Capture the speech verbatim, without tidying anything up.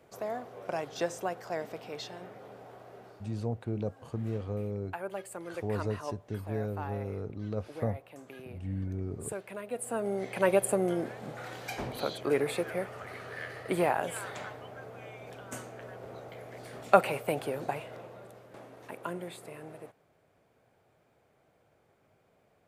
There, but I just like clarification. Disons que la première euh, like croisade, c'était vers euh, la fin du... Uh... So can I get some, can I get some leadership here? Yes. Okay, thank you. Bye. I understand that it's